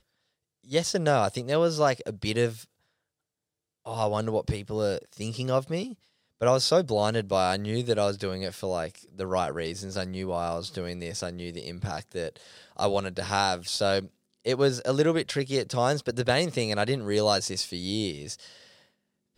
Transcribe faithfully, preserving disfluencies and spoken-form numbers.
yes and no. I think there was like a bit of, oh, I wonder what people are thinking of me. But I was so blinded by, I knew that I was doing it for like the right reasons. I knew why I was doing this. I knew the impact that I wanted to have. So it was a little bit tricky at times, but the main thing, and I didn't realize this for years,